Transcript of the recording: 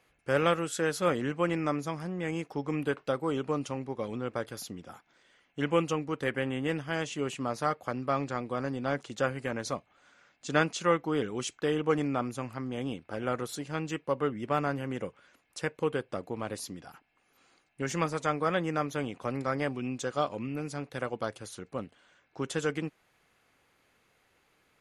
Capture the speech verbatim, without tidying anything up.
벨라루스에서 일본인 남성 한 명이 구금됐다고 일본 정부가 오늘 밝혔습니다. 일본 정부 대변인인 하야시 요시마사 관방장관은 이날 기자회견에서 지난 칠월 구일 오십 대 일본인 남성 한 명이 벨라루스 현지법을 위반한 혐의로 체포됐다고 말했습니다. 요시마사 장관은 이 남성이 건강에 문제가 없는 상태라고 밝혔을 뿐 구체적인